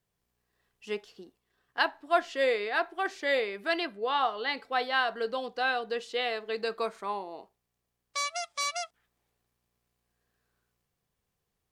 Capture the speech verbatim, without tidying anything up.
Je crie. Approchez, approchez, venez voir l'incroyable dompteur de chèvres et de cochons.